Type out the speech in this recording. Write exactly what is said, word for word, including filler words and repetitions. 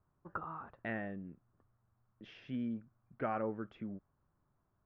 Oh, God. And she got over to